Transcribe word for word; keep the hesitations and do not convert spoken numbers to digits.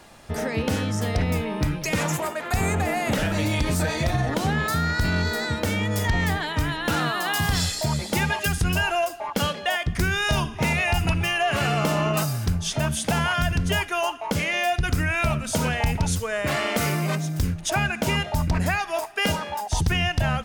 Crazy. Dance for me, baby. Let me hear you say it. I'm in love. Give me just a little of that cool in the middle. Slip, slide, and jiggle in the groove. The swing, the sways. Trying to get and have a fit. Spin now.